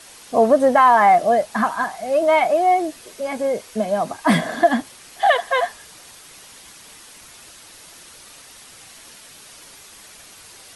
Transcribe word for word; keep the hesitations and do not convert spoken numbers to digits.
我不知道哎、我好啊，应该应该应该是没有吧？